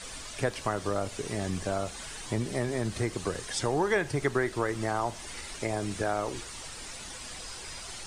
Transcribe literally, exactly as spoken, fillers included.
catch my breath and, uh, and, and, and take a break. So we're going to take a break right now, and uh,